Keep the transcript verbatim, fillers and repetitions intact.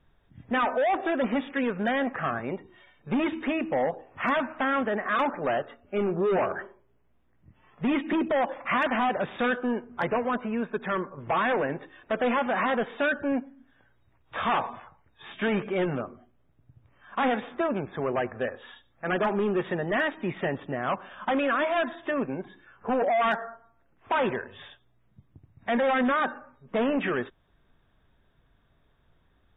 Now, all through the history of mankind, these people have found an outlet in war. These people have had a certain, I don't want to use the term violent, but they have had a certain tough streak in them. I have students who are like this, and I don't mean this in a nasty sense now. I mean, I have students who are fighters, and they are not dangerous